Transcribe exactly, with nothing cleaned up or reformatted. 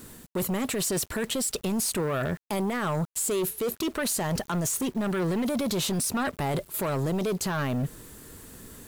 with mattresses purchased in-store. And now, save fifty percent on the Sleep Number limited edition smart bed for a limited time.